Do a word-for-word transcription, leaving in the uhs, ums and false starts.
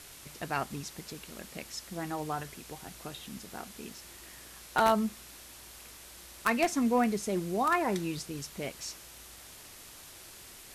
about these particular picks, because I know a lot of people had questions about these. Um, I guess I'm going to say why I use these picks.